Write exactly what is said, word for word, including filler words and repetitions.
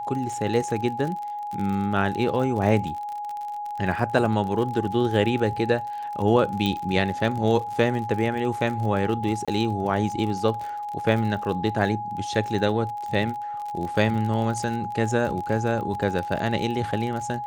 بكل سلاسة جدا مع الاي اي وعادي. انا حتى لما برد ردود غريبة كده هو بي يعني فاهم، هو فاهم انت بيعمل ايه، وفاهم هو هيرد ويسأل ايه وهو عايز ايه بالظبط، وفاهم انك رديت عليه بالشكل دوت فاهم، وفاهم ان هو مثلا كذا وكذا وكذا. فانا ايه اللي يخليني مثلا